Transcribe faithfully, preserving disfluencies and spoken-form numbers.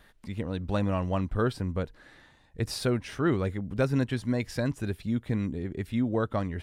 you can't really blame it on one person, but it's so true. Like, it, doesn't it just make sense that if you can, if you work on your